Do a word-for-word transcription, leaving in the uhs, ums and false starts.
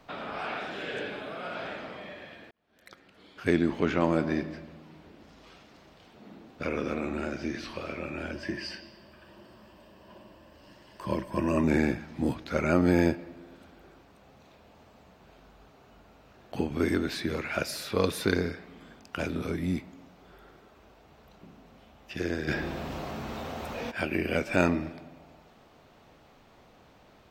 خیلی خوش آمدید برادران عزیز، خواهران عزیز، کارکنان محترم قوه بسیار حساس قضایی که حقیقتاً